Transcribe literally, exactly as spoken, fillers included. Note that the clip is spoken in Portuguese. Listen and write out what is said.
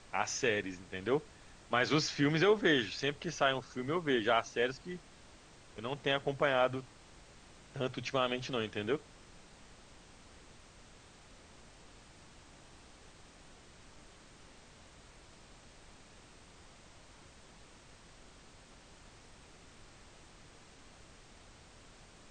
as séries, entendeu? Mas os filmes eu vejo, sempre que sai um filme eu vejo. As séries que eu não tenho acompanhado tanto ultimamente não, entendeu?